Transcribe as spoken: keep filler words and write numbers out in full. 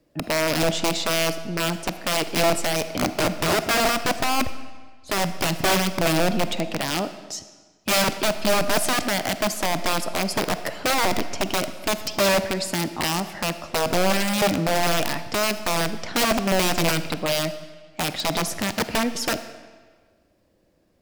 and she shares lots of great insight into both our episode, so I definitely recommend you check it out. And if you listen to that episode, there's also a code to get fifteen percent off her clothing line, Really Active. They have tons of amazing activewear. I actually just got a pair of sweats.